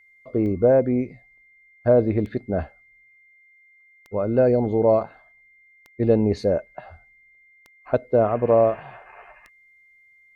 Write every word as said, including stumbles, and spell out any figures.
باب هذه الفتنة وأن لا ينظر إلى النساء حتى عبر